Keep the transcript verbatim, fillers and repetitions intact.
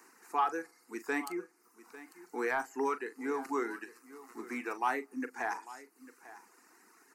Father, we thank you. We thank you. We ask, Lord, that your word will be the light in the path.